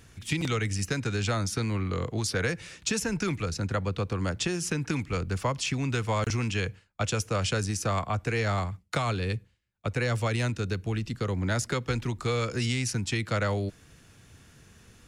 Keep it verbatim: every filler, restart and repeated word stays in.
secțiunilor existente deja în sânul U S R. Ce se întâmplă, se întreabă toată lumea, ce se întâmplă de fapt și unde va ajunge această așa zisă a treia cale, a treia variantă de politică românească, pentru că ei sunt cei care au